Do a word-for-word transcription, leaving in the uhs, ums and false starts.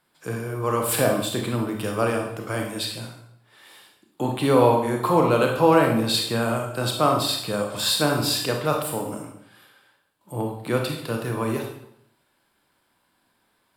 Varav fem stycken olika varianter på engelska. Och jag kollade på engelska, den spanska och svenska plattformen. Och jag tyckte att det var jätte